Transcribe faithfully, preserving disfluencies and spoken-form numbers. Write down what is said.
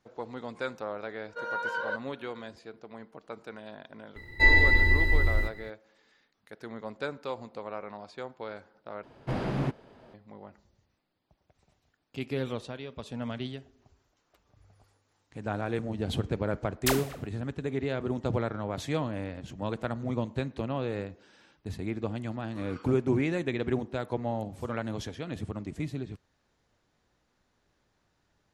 Pues muy contento, la verdad que estoy participando mucho, me siento muy importante en el, en el, grupo, en el grupo y la verdad que, que estoy muy contento junto con la renovación, pues la verdad es muy bueno. Quique del Rosario, Pasión Amarilla. ¿Qué tal, Ale? Mucha suerte para el partido. Precisamente te quería preguntar por la renovación. Eh, supongo que estarás muy contento, ¿no?, de, de seguir dos años más en el club de tu vida y te quería preguntar cómo fueron las negociaciones, si fueron difíciles. Si